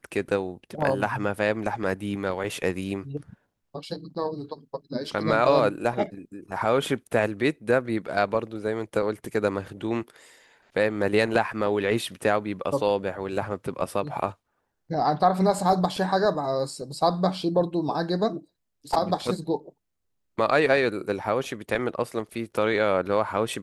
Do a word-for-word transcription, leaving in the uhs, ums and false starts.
كده، وبتبقى اه بالظبط. اللحمة فاهم، لحمة قديمة وعيش قديم. بالظبط. الشكل بتاعه اللي تحفة، العيش كده اما اه مبلل. اللحم الحواوشي بتاع البيت ده بيبقى برضو زي ما انت قلت كده مخدوم، فاهم، مليان لحمة، والعيش بتاعه بيبقى طب صابح واللحمة بتبقى صابحة. يعني انت عارف ان انا ساعات بحشيه حاجة، بس بس ساعات بحشيه برضو معاه جبن، ساعات بحشيه بتحط سجق. ما اي اي الحواوشي بيتعمل اصلا في طريقة اللي هو حواوشي